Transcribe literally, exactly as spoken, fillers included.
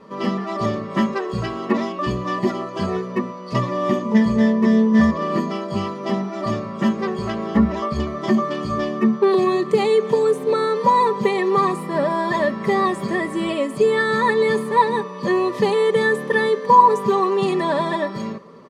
Multe ai pus, mama, pe masă, că astăzi e ziua aleasă. În fereastră ai pus lumină